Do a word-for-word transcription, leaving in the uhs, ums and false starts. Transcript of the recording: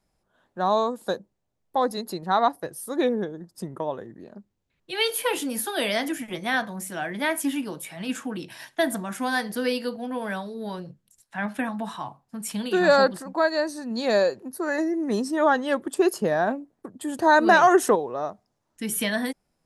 然后粉报警，警察把粉丝给警告了一遍。因为确实你送给人家就是人家的东西了，人家其实有权利处理，但怎么说呢？你作为一个公众人物，反正非常不好，从情理对啊，上说不行。这关键是你也作为明星的话，你也不缺钱，不就是他还卖对二手了。对，显得很。